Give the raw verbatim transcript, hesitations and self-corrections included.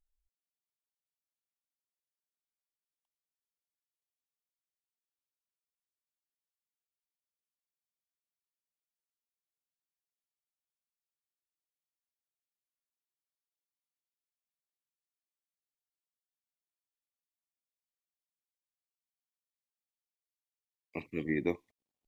Ho capito.